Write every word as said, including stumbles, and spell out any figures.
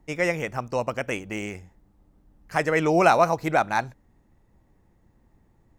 นี่ก็ยังเห็นทำตัวปกติดีใครจะไปรู้แหละว่าเขาคิดแบบนั้น